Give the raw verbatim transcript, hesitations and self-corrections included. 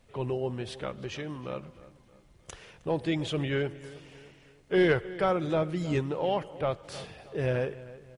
ekonomiska bekymmer. Någonting som ju ökar lavinartat eh,